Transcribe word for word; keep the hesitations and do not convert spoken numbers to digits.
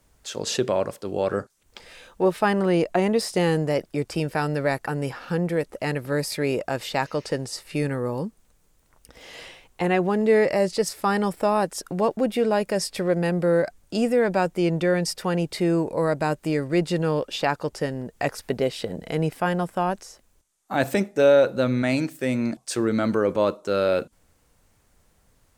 shall ship out of the water. Well, finally, I understand that your team found the wreck on the hundredth anniversary of Shackleton's funeral. And I wonder, as just final thoughts, what would you like us to remember either about the Endurance twenty-two or about the original Shackleton expedition? Any final thoughts? I think the, the main thing to remember about the